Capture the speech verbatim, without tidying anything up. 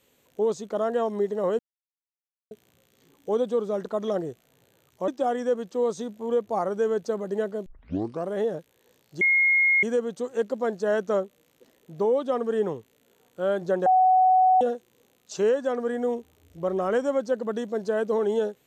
वो असीं करांगे, मीटिंग होए ਉਹਦੇ ਚੋਂ ਰਿਜ਼ਲਟ ਕੱਢ ਲਾਂਗੇ। ਔਰ ਤਿਆਰੀ ਦੇ ਵਿੱਚੋਂ ਅਸੀਂ ਪੂਰੇ ਭਾਰਤ ਦੇ ਵਿੱਚ ਵੱਡੀਆਂ ਕਰ ਰਹੇ ਹਾਂ, ਜਿਹਦੇ ਵਿੱਚੋਂ ਇੱਕ ਪੰਚਾਇਤ ਦੋ ਜਨਵਰੀ ਨੂੰ ਜੰਡਿਆਲਾ, ਛੇ ਜਨਵਰੀ ਨੂੰ ਬਰਨਾਲੇ ਦੇ ਵਿੱਚ ਇੱਕ ਵੱਡੀ ਪੰਚਾਇਤ ਹੋਣੀ ਹੈ।